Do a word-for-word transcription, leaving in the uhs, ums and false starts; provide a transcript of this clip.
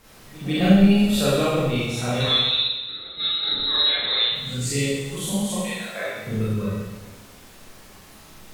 बिथांनि फिसाज्लाफोरनि सानै मोनसे गुसुं समनि थाखाय नुदोंमोन।